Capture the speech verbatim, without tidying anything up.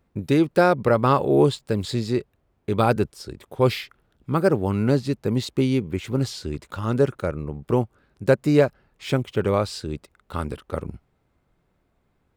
دیوتا برہما اوس تٔمۍ سٕنٛزِ عبادت سۭتۍ خۄش مگر ووٚننَس زِ تٔمِس پیٚیہِ وشنوَس سۭتۍ خانٛدر کرنہٕ برٛونٛہہ دتیہ شنکھچوڈاہس سۭتۍ خانٛدر کرُن۔